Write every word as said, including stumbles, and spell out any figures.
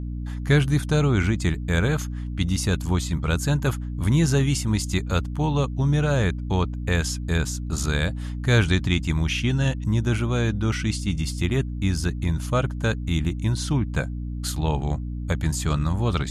Каждый второй житель эр эф, пятьдесят восемь процентов, вне зависимости от пола, умирает от эс эс зэ, каждый третий мужчина не доживает до шестидесяти лет из-за инфаркта или инсульта. К слову, о пенсионном возрасте.